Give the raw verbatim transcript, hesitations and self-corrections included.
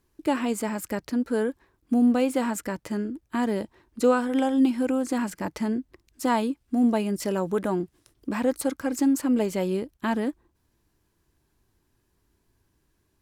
गाहाय जाहाज गाथोनफोर मुम्बाइ जाहाज गाथोन आरो जवाहरलाल नेहरू जाहाज गाथोन, जाय मुम्बाइ ओनसोलावबो दं, भारत सोरखारजों सामलायजायो आरो